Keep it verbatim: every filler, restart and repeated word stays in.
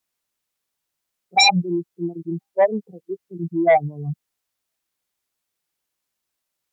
Правда ли, что Моргенштерн прописан дьяволу?